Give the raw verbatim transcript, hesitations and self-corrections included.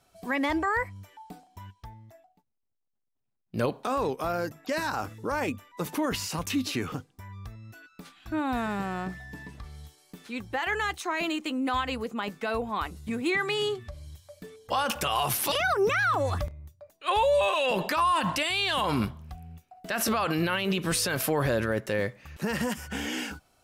Remember? Nope. Oh, uh, yeah, right. Of course, I'll teach you. Hmm. You'd better not try anything naughty with my Gohan. You hear me? What the fuck? Ew, no! Oh, god damn! That's about ninety percent forehead right there.